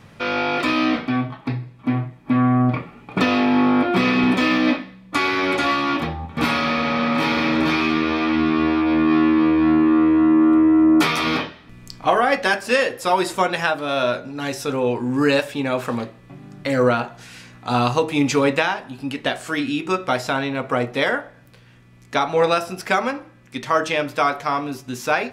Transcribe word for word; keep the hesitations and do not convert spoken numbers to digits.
Alright, that's it. It's always fun to have a nice little riff, you know, from a era. Uh, hope you enjoyed that. You can get that free ebook by signing up right there. Got more lessons coming? guitar jams dot com is the site.